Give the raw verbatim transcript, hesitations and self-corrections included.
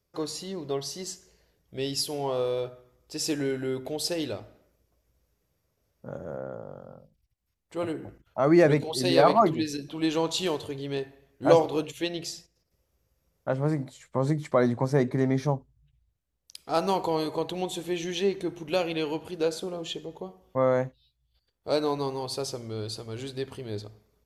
aussi ou dans le six, mais ils sont. euh, tu sais, c'est le, le conseil là. Euh, Tu vois, le, Ah oui, le avec conseil avec tous Arog. les, tous les gentils, entre guillemets. Ah, je... L'ordre du Phénix. ah, je pensais que, je pensais que tu parlais du conseil avec que les méchants. Ah non, quand, quand tout le monde se fait juger et que Poudlard il est repris d'assaut là ou je sais pas quoi. Ouais, ouais. Ah non, non, non, ça, ça me, ça m'a juste déprimé ça.